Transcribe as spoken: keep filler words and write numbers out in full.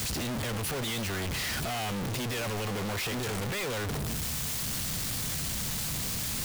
in, you know, before the injury, um, he did have a little bit more shape to him at Baylor.